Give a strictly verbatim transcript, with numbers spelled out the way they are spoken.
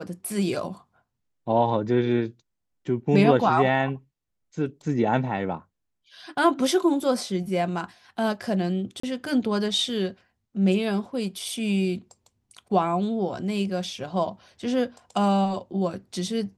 我的自由，哦，就是就工没人作时管我。间自自己安排是吧？啊，不是工作时间嘛，呃，可能就是更多的是没人会去管我那个时候，就是呃，我只是